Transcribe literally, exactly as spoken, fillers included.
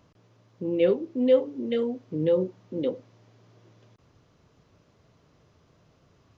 No, no, no, no, no.